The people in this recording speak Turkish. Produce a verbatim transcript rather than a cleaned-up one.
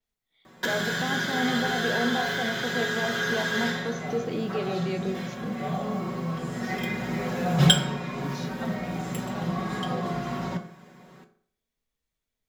Yazdıktan sonra da bir on dakika nefes egzersizi yapmak da strese iyi geliyor diye duymuştum.